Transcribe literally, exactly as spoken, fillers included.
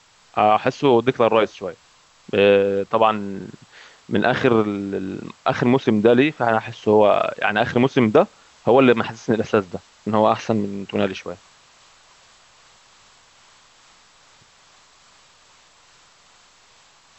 احسه ديكلان رايس شويه. آه، طبعا من اخر ال- ال- اخر موسم ده ليه، فانا احس هو يعني اخر موسم ده هو اللي محسسني الاحساس ده ان هو احسن من تونالي شويه.